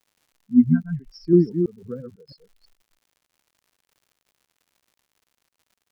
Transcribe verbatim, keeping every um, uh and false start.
We haven't had cereal for the breakfast.